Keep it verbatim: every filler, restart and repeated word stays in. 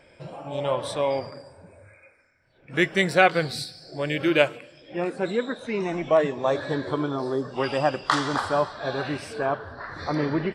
You know, so big things happens when you do that. Giannis, have you ever seen anybody like him come in the league where they had to prove himself at every step? I mean, would you